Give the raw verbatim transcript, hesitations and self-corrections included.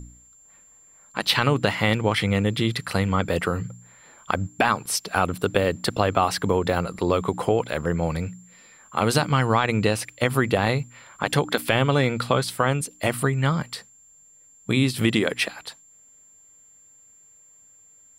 I channeled the hand-washing energy to clean my bedroom. I bounced out of the bed to play basketball down at the local court every morning. I was at my writing desk every day. I talked to family and close friends every night. We used video chat.